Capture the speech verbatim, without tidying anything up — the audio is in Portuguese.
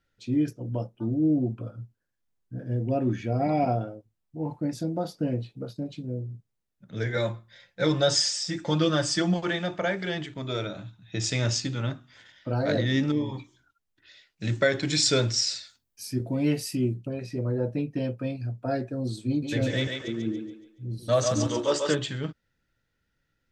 Ubatuba, é, Guarujá. Pô, conhecemos bastante, bastante mesmo. Legal. Eu nasci, quando eu nasci, eu morei na Praia Grande, quando eu era recém-nascido, né? Praia, Ali no, ali perto de Santos. se conheci, conheci, mas já tem tempo, hein? Rapaz, tem uns vinte Tem anos. tempo. Uns Nossa, mudou bastante, viu?